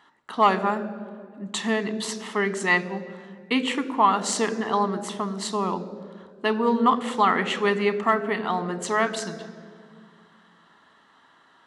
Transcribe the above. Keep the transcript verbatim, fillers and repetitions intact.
Clover and turnips, for example, each require certain elements from the soil. They will not flourish where the appropriate elements are absent.